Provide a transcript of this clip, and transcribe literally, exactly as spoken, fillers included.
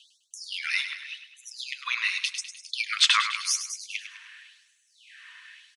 We need. Let's talk.